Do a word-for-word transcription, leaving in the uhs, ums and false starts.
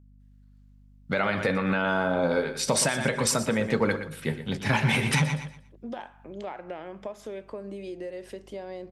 Veramente non... eh, sto sempre e costantemente con le cuffie, letteralmente. Beh, guarda, non posso che condividere effettivamente.